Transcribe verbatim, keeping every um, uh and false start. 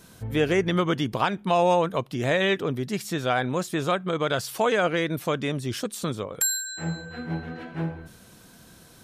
Wir reden immer über die Brandmauer und ob die hält und wie dicht sie sein muss. Wir sollten mal über das Feuer reden, vor dem sie schützen soll.